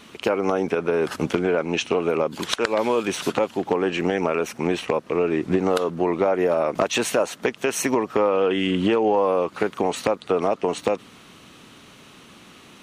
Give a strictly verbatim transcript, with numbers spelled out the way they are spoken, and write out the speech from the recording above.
Chiar înainte de întâlnirea ministrilor de la Bruxelles, am discutat cu colegii mei, mai ales cu ministrul apărării din Bulgaria, aceste aspecte. Sigur că eu cred că un stat NATO, un stat